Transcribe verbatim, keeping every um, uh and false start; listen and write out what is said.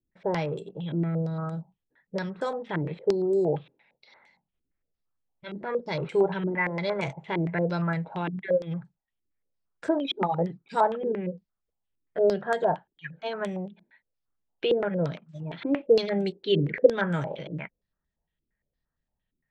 ใส่ เอ่อ น้ำส้มสายชู น้ำส้มสายชูธรรมดาเนี่ยแหละ ใส่ไปประมาณ ช้อน หนึ่ง ครึ่ง ช้อน ช้อนหนึ่ง เออ ถ้าแบบอยากให้มันเปรี้ยวหน่อย อย่างเงี้ย ให้ มันมีกลิ่นขึ้นมาหน่อย อะไรเงี้ย